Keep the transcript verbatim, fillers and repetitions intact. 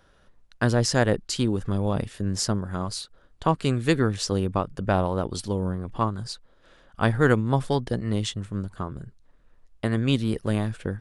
As I sat at tea with my wife in the summer house, talking vigorously about the battle that was lowering upon us, I heard a muffled detonation from the common, and immediately after,